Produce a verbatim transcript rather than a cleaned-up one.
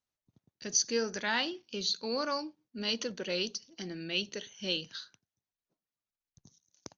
It skilderij is oardel meter breed en in meter heech.